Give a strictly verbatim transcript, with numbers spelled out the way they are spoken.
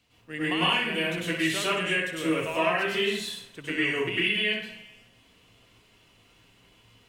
Remind them to be subject to authorities, to be obedient,